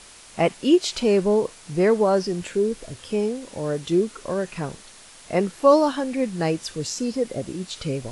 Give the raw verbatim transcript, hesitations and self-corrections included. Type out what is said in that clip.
At each table there was in truth a king or a duke or a count, and full a hundred knights were seated at each table.